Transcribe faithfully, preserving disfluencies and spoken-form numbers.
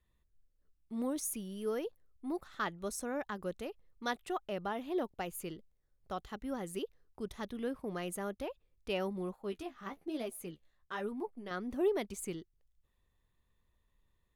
মোৰ চি ই অ ই মোক সাত বছৰৰ আগতে মাত্ৰ এবাৰহে লগ পাইছিল তথাপিও আজি কোঠাটোলৈ সোমাই যাওঁতে তেওঁ মোৰ সৈতে হাত মিলাইছিল আৰু মোক নাম ধৰি মাতিছিল।